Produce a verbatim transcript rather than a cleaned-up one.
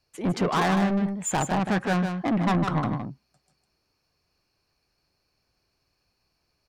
into Ireland, South Africa, and Hong Kong.